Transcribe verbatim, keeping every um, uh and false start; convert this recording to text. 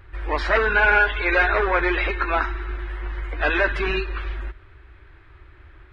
وصلنا إلى أول الحكمة التي